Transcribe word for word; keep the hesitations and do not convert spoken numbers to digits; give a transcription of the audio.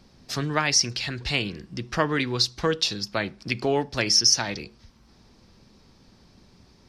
fundraising campaign, the property was purchased by the Gore Place Society.